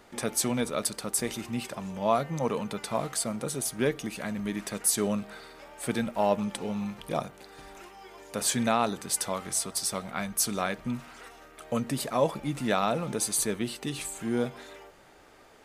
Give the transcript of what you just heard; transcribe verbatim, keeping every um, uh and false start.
Meditation jetzt also tatsächlich nicht am Morgen oder unter Tag, sondern das ist wirklich eine Meditation für den Abend, um ja, das Finale des Tages sozusagen einzuleiten und dich auch ideal, und das ist sehr wichtig, für